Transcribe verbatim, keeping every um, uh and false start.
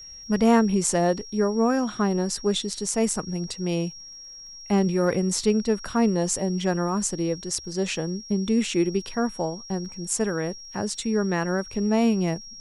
"Madame," he said, "your Royal Highness wishes to say something to me, and your instinctive kindness and generosity of disposition induce you to be careful and considerate as to your manner of conveying it.